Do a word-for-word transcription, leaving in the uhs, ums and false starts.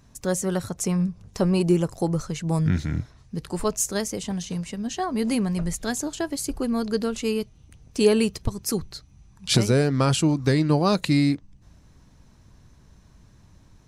סטרס ולחצים תמיד ילקחו בחשבון. בתקופות סטרס יש אנשים שמשם יודעים, אני בסטרס עכשיו, יש סיכוי מאוד גדול שתהיה לי התפרצות. שזה משהו די נורא, כי